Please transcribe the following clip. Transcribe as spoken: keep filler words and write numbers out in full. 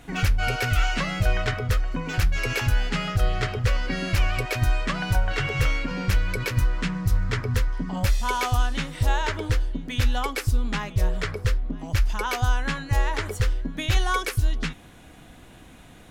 All power in heaven belongs to my God. All power on earth belongs to Jesus.